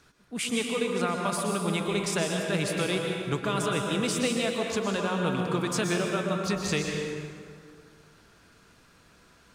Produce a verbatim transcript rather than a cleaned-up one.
Už několik zápasů nebo několik sérií v té historii dokázali týmy stejně jako třeba nedávno Vítkovice vyrovnat na tři tři.